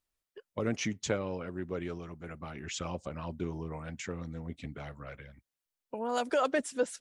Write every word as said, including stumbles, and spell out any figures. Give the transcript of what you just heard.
Why don't you tell everybody a little bit about yourself, and I'll do a little intro, and then we can dive right in. Well, I've got a bit of a